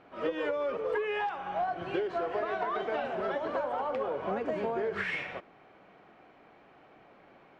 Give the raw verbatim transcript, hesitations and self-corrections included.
Deixa, vai, vai, vai, vai, como é que foi?